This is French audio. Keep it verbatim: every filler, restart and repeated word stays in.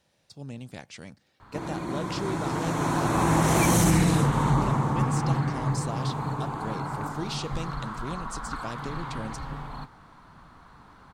manufacturing. Get that luxury behind quince.com slash upgrade for free shipping and three sixty-five day returns